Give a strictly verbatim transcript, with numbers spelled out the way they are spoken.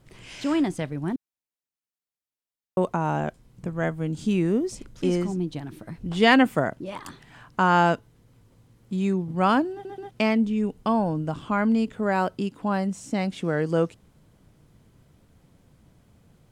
Join us, everyone. Uh, the Reverend Hughes. Please is call me Jennifer. Jennifer. Yeah. Uh, you run and you own the Harmony Corral Equine Sanctuary located